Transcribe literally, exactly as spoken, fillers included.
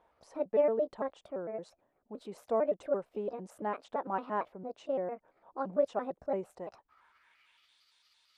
had barely touched hers when she started to her feet and snatched at my hat from the chair on which I had placed it.